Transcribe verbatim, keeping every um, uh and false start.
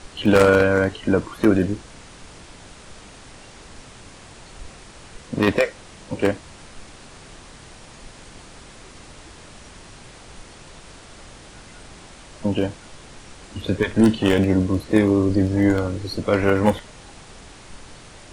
qui l'a qui l'a poussé au début. Des techs. Ok. Ok. C'est peut-être lui qui a dû le booster au début, euh, je sais pas, je, je m'en souviens.